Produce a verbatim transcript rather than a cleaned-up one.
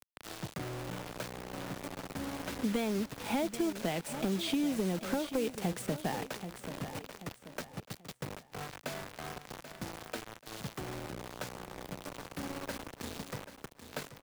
Then, head to Effects and choose an appropriate text effect.